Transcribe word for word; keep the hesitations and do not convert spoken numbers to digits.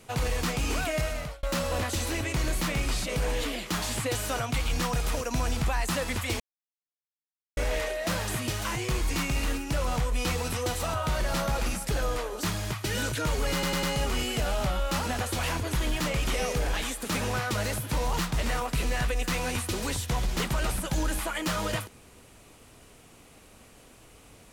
I wouldn't make it, but now she's living in a spaceship. She says, son, I'm getting older, colder, money buys everything. See, I didn't know I would be able to afford all these clothes. Look at where we are. Now that's what happens when you make it. I used to think, why am I this poor? And now I can have anything I used to wish for. If I lost it all to something, I would have